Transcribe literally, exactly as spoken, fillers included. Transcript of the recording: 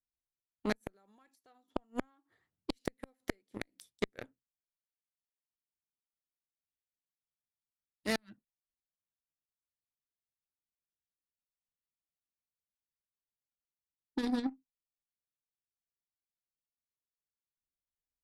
Mesela maçtan sonra işte köfte ekmek gibi. Evet. Hı hı.